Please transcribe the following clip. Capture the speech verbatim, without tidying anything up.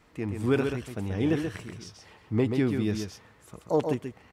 teenwoordigheid van die Heilige Gees met jou wees vir altyd